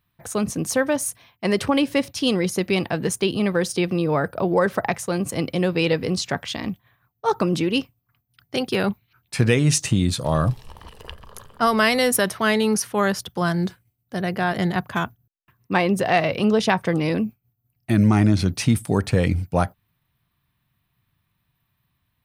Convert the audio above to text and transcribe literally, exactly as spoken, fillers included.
Excellence in Service, and the twenty fifteen recipient of the State University of New York Award for Excellence in Innovative Instruction. Welcome, Judy. Thank you. Today's teas are... Oh, mine is a Twinings Forest Blend that I got in Epcot. Mine's uh, English Afternoon. And mine is a Tea Forte Black